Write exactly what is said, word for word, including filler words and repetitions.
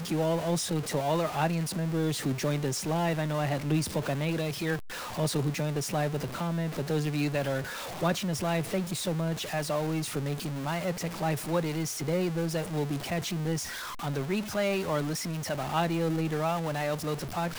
Thank you all also to all our audience members who joined us live. I know I had Luis Bocanegra here also who joined us live with a comment, but those of you that are watching us live, thank you so much as always for making my EdTech life what it is today. Those that will be catching this on the replay or listening to the audio later on when I upload the podcast,